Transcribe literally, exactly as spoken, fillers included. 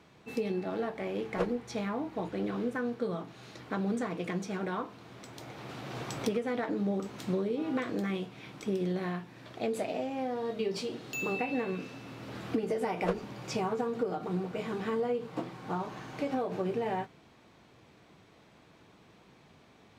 Phiền đó là cái cắn chéo của cái nhóm răng cửa và muốn giải cái cắn chéo đó. Thì cái giai đoạn một với bạn này thì là em sẽ điều trị bằng cách là mình sẽ giải cắn chéo răng cửa bằng một cái hàm Haley đó, kết hợp với là